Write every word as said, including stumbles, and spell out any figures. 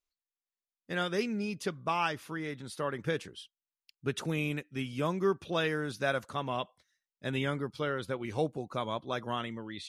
You know, they need to buy free agent starting pitchers between the younger players that have come up and the younger players that we hope will come up, like Ronnie Mauricio